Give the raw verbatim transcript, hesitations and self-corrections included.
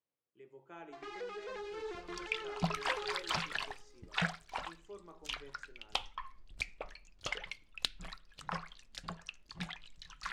Le vocali dipendenti sono mostrate nella tabella successiva in forma convenzionale.